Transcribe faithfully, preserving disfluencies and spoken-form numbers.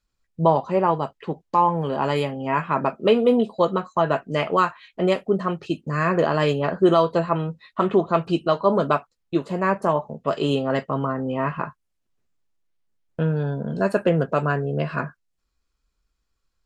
บอกให้เราแบบถูกต้องหรืออะไรอย่างเงี้ยค่ะแบบไม่ไม่มีโค้ดมาคอยแบบแนะว่าอันเนี้ยคุณทำผิดนะหรืออะไรอย่างเงี้ยคือเราจะทำทำถูกทำผิดเราก็เหมือนแบบอยู่แค่หน้าจอของตัวเองอะไรประมาณเนี้ยค่ะอืมน่าจะเป็นเหมือนประมาณนี้ไหมคะ